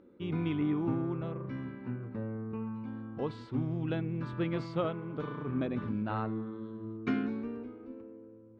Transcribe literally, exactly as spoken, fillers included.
I miljoner och solen springer sönder med en knall.